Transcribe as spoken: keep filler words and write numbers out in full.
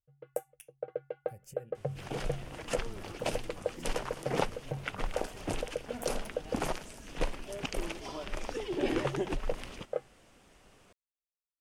Kacel